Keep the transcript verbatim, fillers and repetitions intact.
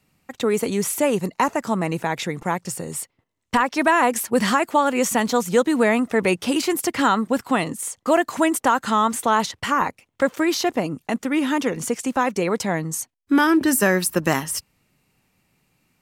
Factories that use safe and ethical manufacturing practices. Pack your bags with high-quality essentials you'll be wearing for vacations to come with Quince. Go to quince.com slash pack for free shipping and three sixty-five day returns. Mom deserves the best.